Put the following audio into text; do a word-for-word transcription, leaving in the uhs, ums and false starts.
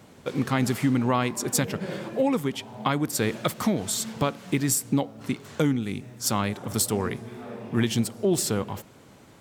certain kinds of human rights, et cetera. All of which I would say, of course, but it is not the only side of the story. Religions also are